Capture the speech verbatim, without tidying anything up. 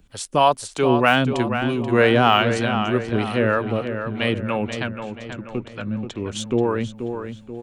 His thoughts still ran to blue-gray eyes and ripply hair, but he made no attempt to put them into a story.